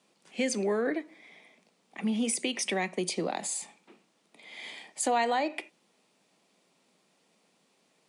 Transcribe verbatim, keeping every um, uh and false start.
His word, I mean, he speaks directly to us. So I like